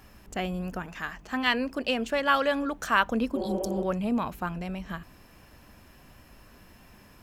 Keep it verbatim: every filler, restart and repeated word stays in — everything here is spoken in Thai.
ใจเย็นก่อนค่ะถ้างั้นคุณเอมช่วยเล่าเรื่องลูกค้าคนที่คุณอิงกังวลให้หมอฟังได้ไหมคะ